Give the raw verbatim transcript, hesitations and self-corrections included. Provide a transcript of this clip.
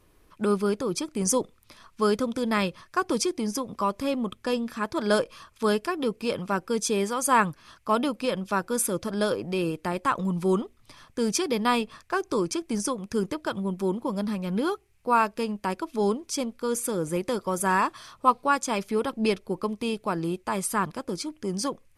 Đối với tổ chức tín dụng, với thông tư này, các tổ chức tín dụng có thêm một kênh khá thuận lợi với các điều kiện và cơ chế rõ ràng, có điều kiện và cơ sở thuận lợi để tái tạo nguồn vốn. Từ trước đến nay, các tổ chức tín dụng thường tiếp cận nguồn vốn của Ngân hàng Nhà nước qua kênh tái cấp vốn trên cơ sở giấy tờ có giá hoặc qua trái phiếu đặc biệt của công ty quản lý tài sản các tổ chức tín dụng.